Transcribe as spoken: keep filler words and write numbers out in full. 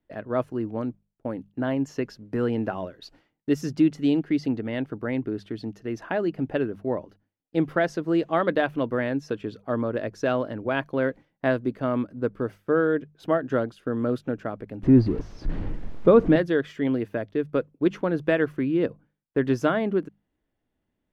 at roughly one point nine six billion dollars. This is due to the increasing demand for brain boosters in today's highly competitive world. Impressively, armodafinil brands such as Armoda X L and Wacalert have become the preferred smart drugs for most nootropic enthusiasts. Both meds are extremely effective, but which one is better for you? They're designed with